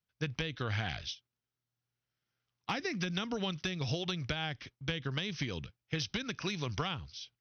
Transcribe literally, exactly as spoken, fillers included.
that Baker has. I think the number one thing holding back Baker Mayfield has been the Cleveland Browns.